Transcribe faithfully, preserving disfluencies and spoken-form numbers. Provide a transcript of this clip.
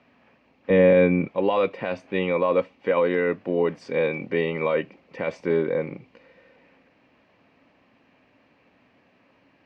and a lot of testing, a lot of failure boards and being like tested, and